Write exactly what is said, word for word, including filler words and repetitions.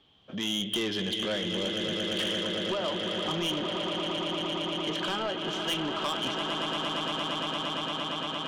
The gears in his brain working. Well, I mean, it's kind of like this thing McCartney